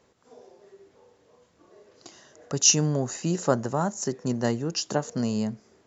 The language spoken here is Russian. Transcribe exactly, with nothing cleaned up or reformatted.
почему фифа двадцать не дают штрафные